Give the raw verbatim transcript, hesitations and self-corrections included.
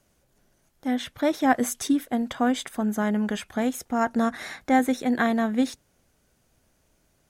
Der Sprecher ist tief enttäuscht von seinem Gesprächspartner, der sich in einer wichtigen